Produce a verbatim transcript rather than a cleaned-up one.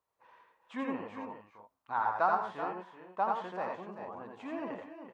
军人说啊，当时当时在中国呢，军人